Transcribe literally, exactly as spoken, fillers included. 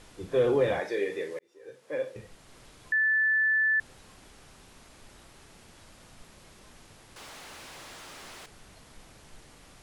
你对未来就有点威胁了。